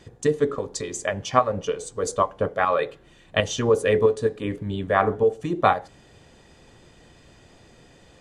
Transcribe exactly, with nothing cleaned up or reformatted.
difficulties and challenges with Doctor Balik, and she was able to give me valuable feedback.